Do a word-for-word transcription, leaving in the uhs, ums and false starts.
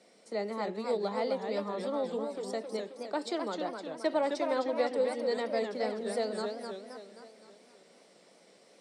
hərbi yolla həll etməyə hazır olduğu fürsətini qaçırmadı. Separatçı məğlubiyyəti özündən əvvəlkilərin üzərinə